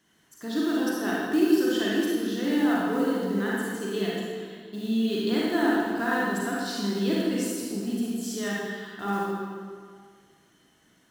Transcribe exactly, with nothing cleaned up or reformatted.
Скажи, пожалуйста, ты социалист уже более двенадцати лет, и это такая достаточно редкость увидеть, а